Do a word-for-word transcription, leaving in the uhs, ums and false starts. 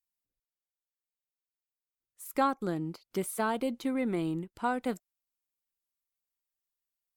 Scotland decided to remain part of